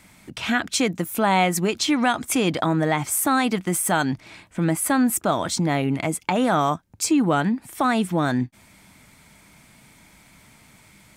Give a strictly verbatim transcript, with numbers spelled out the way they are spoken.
captured the flares which erupted on the left side of the Sun from a sunspot known as A R two one five one.